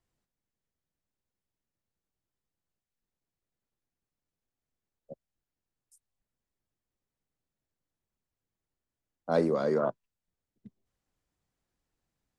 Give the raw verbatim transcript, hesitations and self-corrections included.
ايوه ايوه.